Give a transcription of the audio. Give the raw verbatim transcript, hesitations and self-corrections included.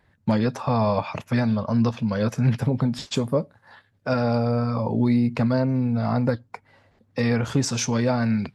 ميتها حرفيا من انضف الميات اللي انت ممكن تشوفها. آه وكمان عندك آه، رخيصة شوية عن